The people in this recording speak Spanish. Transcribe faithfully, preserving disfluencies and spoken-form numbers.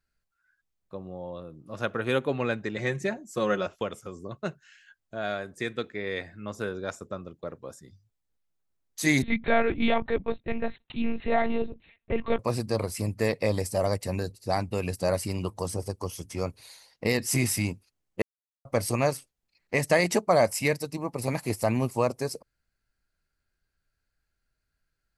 Como, o sea, prefiero como la inteligencia sobre las fuerzas, ¿no? Uh, siento que no se desgasta tanto el cuerpo así. Sí. Sí, claro, y aunque pues tengas quince años, el cuerpo pues se te resiente el estar agachando tanto, el estar haciendo cosas de construcción. Eh, sí, sí. Personas, está hecho para cierto tipo de personas que están muy fuertes